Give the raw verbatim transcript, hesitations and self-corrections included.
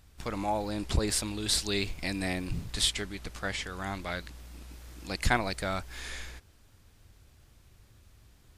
put them all in, place them loosely, and then distribute the pressure around by, like, kind of like a